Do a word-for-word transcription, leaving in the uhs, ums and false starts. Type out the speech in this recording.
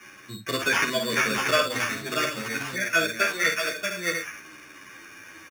procesie nowoczesnym, ale pewnie, ale pewnie